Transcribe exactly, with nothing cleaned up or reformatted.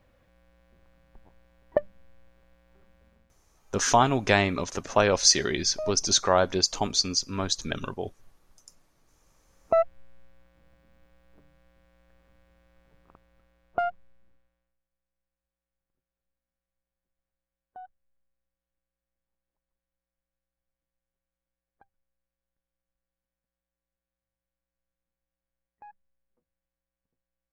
The final game of the playoff series was described as Thompson's most memorable.